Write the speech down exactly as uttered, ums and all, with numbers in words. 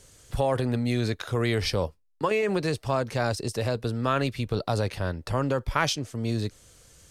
Porting the Music Career Show. My aim with this podcast is to help as many people as I can turn their passion for music